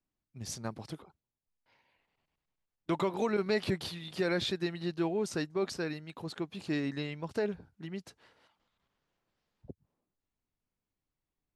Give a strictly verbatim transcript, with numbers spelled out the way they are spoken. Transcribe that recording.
Mais c'est n'importe quoi. Donc en gros, le mec qui, qui a lâché des milliers d'euros, sa hitbox, elle est microscopique et il est immortel, limite.